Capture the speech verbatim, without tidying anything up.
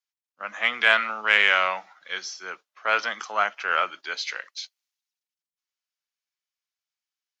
Ranghangden Rao is the present collector of the district.